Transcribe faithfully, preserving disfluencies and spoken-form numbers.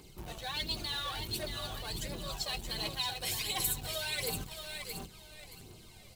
We're driving now and triple, quadruple check that I have my passport.